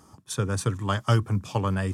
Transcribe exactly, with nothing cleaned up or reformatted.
So they're sort of like open pollinated